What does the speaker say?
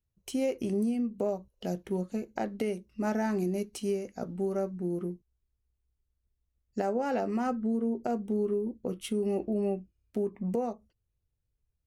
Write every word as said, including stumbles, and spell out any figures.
tye inyim bok latwoke adek ma rangine tye aburu aburu. Lawala ma buru aburu ocungo umo but bok